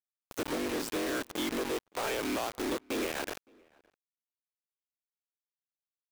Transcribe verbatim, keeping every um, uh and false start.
The moon is there even if I am not looking at it.